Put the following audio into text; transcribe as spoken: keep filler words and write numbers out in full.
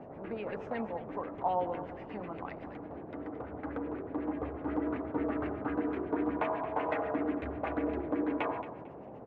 be a symbol for all of human life.